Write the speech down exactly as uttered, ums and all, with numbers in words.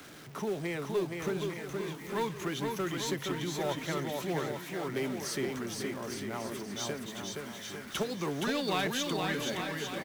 Cool Hand Luke, prison, prison, road prison thirty-six in Duval County, Florida, named the same prison as Mallory was sentenced to, told the real life story.